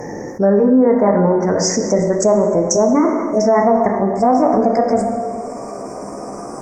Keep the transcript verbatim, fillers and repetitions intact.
La línia de terme entre les fites dotzena i tretzena és la recta compresa entre totes